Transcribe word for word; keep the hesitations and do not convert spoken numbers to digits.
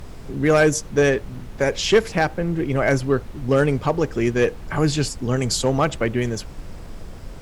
realized that that shift happened, you know, as we're learning publicly, that I was just learning so much by doing this